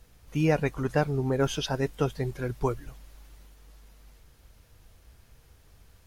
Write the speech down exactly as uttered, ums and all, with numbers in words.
Di a reclutar numerosos adeptos de entre el pueblo.